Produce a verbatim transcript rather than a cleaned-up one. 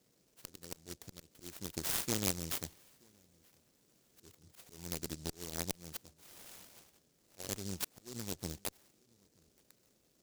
자기네가 못하면 교수님께 시원하면서 젊은 애들이 뭘 안 하면서 어른이 하고 있는 거 보니까